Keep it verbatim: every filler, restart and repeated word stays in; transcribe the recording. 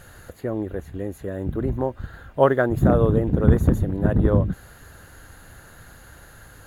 y resiliencia en turismo, organizado dentro de ese seminario